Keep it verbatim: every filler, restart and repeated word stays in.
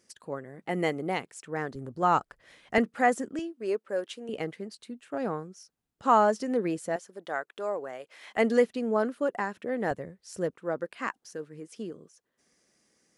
corner, and then the next, rounding the block, and presently reapproaching the entrance to Troyon's, paused in the recess of a dark doorway, and lifting one foot after another, slipped rubber caps over his heels.